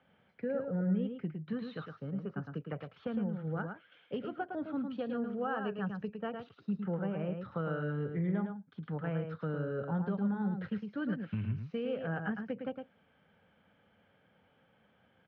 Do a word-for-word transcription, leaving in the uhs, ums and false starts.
qu'on n'est que deux sur scène. C'est un spectacle piano-voix. Et il ne faut pas confondre piano-voix avec un spectacle qui pourrait être euh, lent, qui pourrait être euh, endormant ou tristoun. Mm-hmm. C'est euh, un spectacle